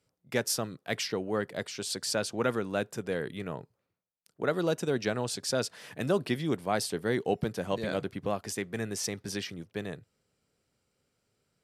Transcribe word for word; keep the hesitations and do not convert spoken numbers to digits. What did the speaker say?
get some extra work, extra success, whatever led to their, you know, whatever led to their general success. And they'll give you advice. They're very open to helping yeah. other people out because they've been in the same position you've been in.